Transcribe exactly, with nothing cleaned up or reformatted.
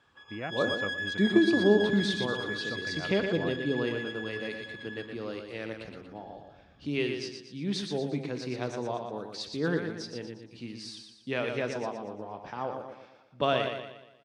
The absence what? of his Dooku's a little too smart for Sidious. He can't manipulate him in the way that he could manipulate Anakin or Maul. He is useful because he has a lot more experience and he's, yeah, he has a lot more raw power. But